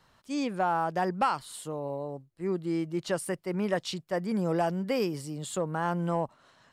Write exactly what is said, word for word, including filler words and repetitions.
dal basso, più di diciassettemila cittadini olandesi insomma hanno